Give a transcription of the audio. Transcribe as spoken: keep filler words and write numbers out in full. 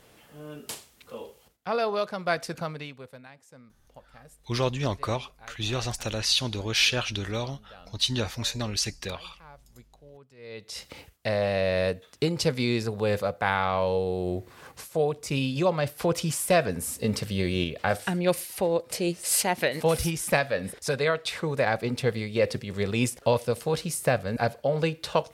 Aujourd'hui encore, plusieurs installations de recherche de l'or continuent à fonctionner dans le secteur. Uh, interviews with about forty. You're my forty-seventh interviewee. I've, I'm your forty-seventh. forty-seventh. So there are two that I've interviewed yet to be released. Of the forty-seven, I've only talked